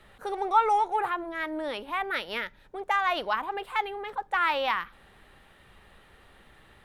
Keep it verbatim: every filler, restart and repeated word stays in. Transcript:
คือมึงก็รู้ว่ากูทำงานเหนื่อยแค่ไหนอ่ะมึงจะอะไรอีกวะถ้าไม่แค่นี้มึงไม่เข้าใจอ่ะ